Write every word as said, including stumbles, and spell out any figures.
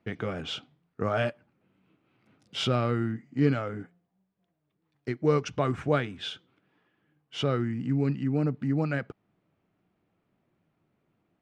it, guys, right? So, you know, it works both ways. So you want you want to you want that